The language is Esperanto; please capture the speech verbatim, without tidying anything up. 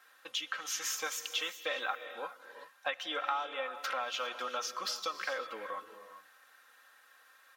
Ĝi konsistas ĉefe el akvo, al kiu aliaj nutraĵoj donas guston kaj odoron.